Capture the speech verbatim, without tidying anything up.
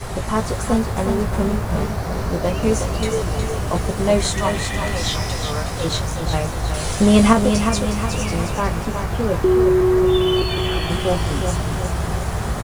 The paddock sent Ellie from with a host offered no structure and the inhabitants in fact cured importance.